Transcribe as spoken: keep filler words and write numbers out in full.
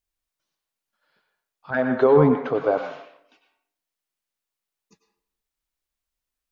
I'm going to them.